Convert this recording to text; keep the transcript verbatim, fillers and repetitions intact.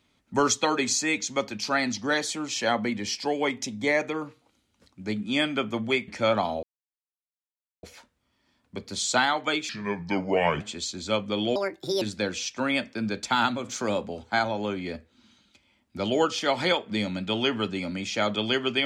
Verse thirty-six, but the transgressors shall be destroyed together, the end of the wicked cut off. But the salvation of the righteous is of the Lord, He is their strength in the time of trouble. Hallelujah. The Lord shall help them and deliver them. He shall deliver them